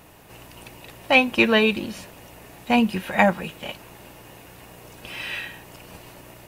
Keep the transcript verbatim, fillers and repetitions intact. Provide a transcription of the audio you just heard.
Thank you, ladies. Thank you for everything.